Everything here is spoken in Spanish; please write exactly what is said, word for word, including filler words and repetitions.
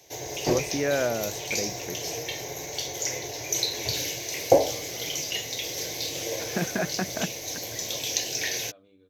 Tú hacías breakers.